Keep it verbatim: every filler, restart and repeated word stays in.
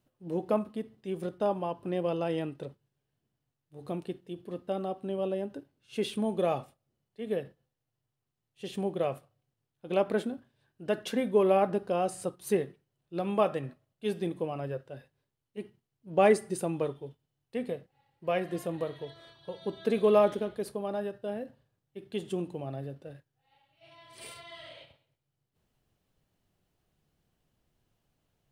भूकंप की तीव्रता मापने वाला यंत्र, भूकंप की तीव्रता नापने वाला यंत्र सिस्मोग्राफ, ठीक है, सिस्मोग्राफ। अगला प्रश्न, दक्षिणी गोलार्ध का सबसे लंबा दिन किस दिन को माना जाता है? एक बाईस दिसंबर को, ठीक है, बाईस दिसंबर को। और उत्तरी गोलार्ध का किसको माना जाता है? इक्कीस जून को माना जाता है।